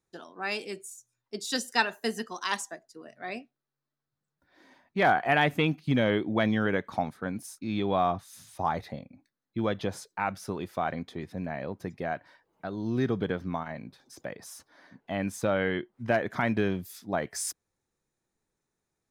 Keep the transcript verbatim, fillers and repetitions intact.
right? It's it's just got a physical aspect to it, right? Yeah, and I think, you know, when you're at a conference, you are fighting. You are just absolutely fighting tooth and nail to get a little bit of mind space. And so that kind of like